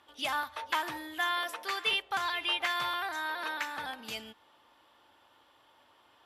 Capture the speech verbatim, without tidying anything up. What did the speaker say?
யா அல்லாஹ் ஸ்துதி பாடிடாம்.